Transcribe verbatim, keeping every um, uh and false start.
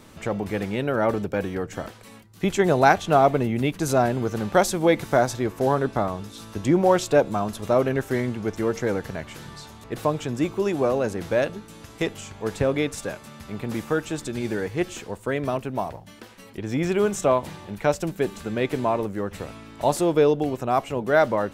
trouble getting in or out of the bed of your truck. Featuring a latch knob and a unique design with an impressive weight capacity of four hundred pounds, the Do More step mounts without interfering with your trailer connections. It functions equally well as a bed, hitch, or tailgate step, and can be purchased in either a hitch or frame-mounted model. It is easy to install and custom fit to the make and model of your truck. Also available with an optional grab bar